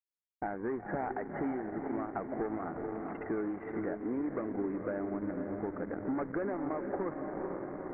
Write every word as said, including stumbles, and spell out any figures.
a zai sa a ce yanzu kuma a koma cikin shida. Ni ban goyi bayan wannan ko kadan. Maganan ma course